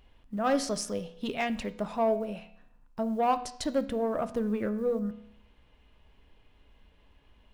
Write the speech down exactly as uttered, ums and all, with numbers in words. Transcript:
Noiselessly, he entered the hallway and walked to the door of the rear room.